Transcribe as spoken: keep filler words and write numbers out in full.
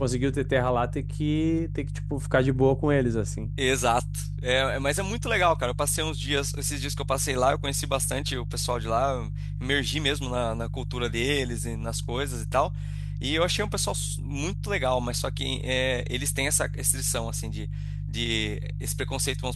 conseguiu ter terra lá, ter que, ter que, tipo, ficar de boa com eles, assim. Exato. É, é- mas é muito legal, cara. Eu passei uns dias, esses dias que eu passei lá, eu conheci bastante o pessoal de lá, eu emergi mesmo na, na cultura deles e nas coisas e tal. E eu achei um pessoal s- muito legal, mas só que é, eles têm essa restrição, assim, de, de esse preconceito, vamos